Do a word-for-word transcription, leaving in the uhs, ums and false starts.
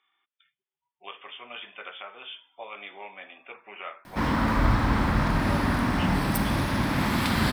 Les persones interessades poden igualment interposar qualsevol